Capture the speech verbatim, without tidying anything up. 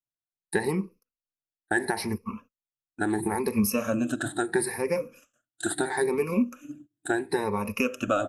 فاهم؟ فانت عشان يكون لما يكون عندك مساحه ان انت تختار كذا حاجه، تختار حاجه منهم، فانت بعد كده بتبقى